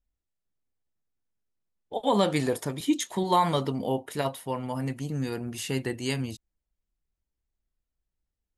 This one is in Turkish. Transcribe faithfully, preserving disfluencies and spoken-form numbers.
Olabilir tabii. Hiç kullanmadım o platformu. Hani bilmiyorum, bir şey de diyemeyeceğim.